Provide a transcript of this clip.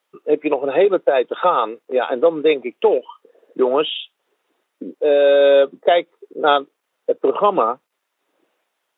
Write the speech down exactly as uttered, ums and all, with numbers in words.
heb je nog een hele tijd te gaan. Ja, en dan denk ik toch, jongens, uh, kijk naar het programma.